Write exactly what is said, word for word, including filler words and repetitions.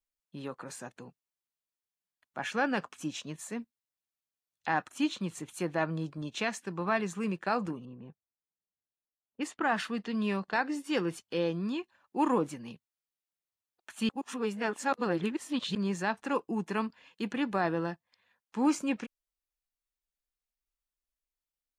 ее красоту. Пошла она к птичнице, а птичницы в те давние дни часто бывали злыми колдуньями. И спрашивает у нее, как сделать Энни уродиной. Птичка сделала собой лебедь завтра утром и прибавила: пусть не